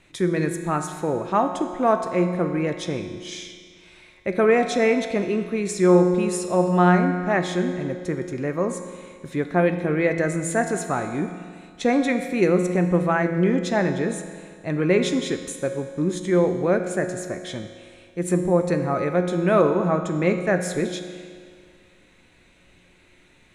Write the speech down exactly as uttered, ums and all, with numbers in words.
Two minutes past four. How to plot a career change. A career change can increase your peace of mind, passion, and activity levels. If your current career doesn't satisfy you, changing fields can provide new challenges and relationships that will boost your work satisfaction. It's important, however, to know how to make that switch